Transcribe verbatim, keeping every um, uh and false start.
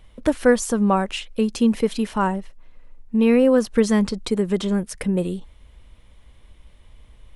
The first of March, eighteen fifty-five, Mary was presented to the Vigilance Committee.